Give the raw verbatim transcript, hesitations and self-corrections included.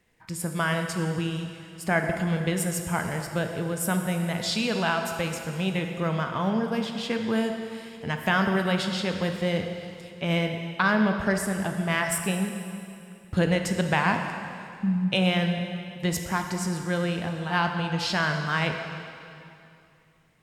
of mine until we started becoming business partners, but it was something that she allowed space for me to grow my own relationship with, and I found a relationship with it. And I'm a person of masking, putting it to the back, mm-hmm. and this practice has really allowed me to shine light